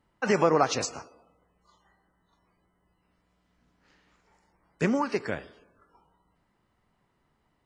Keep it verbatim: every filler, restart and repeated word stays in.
adevărul acesta. Pe multe căi.